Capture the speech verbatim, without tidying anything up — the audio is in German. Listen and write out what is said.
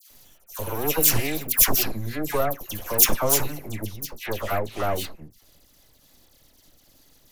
Roden Reben zwischen Nieder, die von tausend im Gebiet der drei Gleichen.